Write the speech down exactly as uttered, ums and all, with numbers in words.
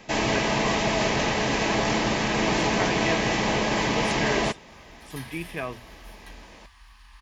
Trying to give listeners some details